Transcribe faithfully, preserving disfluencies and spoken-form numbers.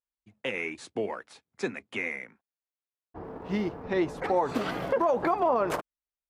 A Sports. It's in the game. He hates sports. Bro, come on.